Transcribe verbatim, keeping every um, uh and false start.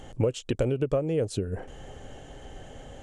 Much depended upon the answer.